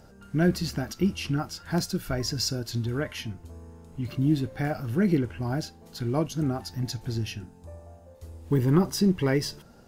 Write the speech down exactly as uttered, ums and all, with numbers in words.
Notice that each nut has to face a certain direction. You can use a pair of regular pliers to lodge the nut into position. With the nuts in place,